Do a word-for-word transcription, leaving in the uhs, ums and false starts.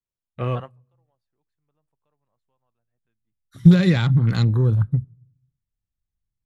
انا اه. مفكره مصري، اقسم بالله مفكره من اسوان ولا الحتت دي. لا يا عم، من انجولا.